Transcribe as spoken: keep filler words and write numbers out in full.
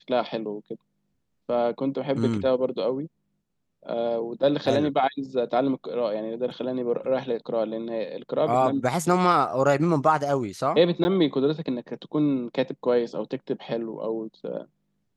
شكلها حلو وكده. فكنت بحب امم. الكتابة برضو قوي. آه وده اللي خلاني حلو. بقى عايز اتعلم القراءة، يعني ده اللي خلاني بر- رايح للقراءة، لان القراءة اه، بتنمي بحس ان هم قريبين من بعض قوي، صح؟ هي بتنمي قدرتك انك تكون كاتب كويس او تكتب حلو او ت-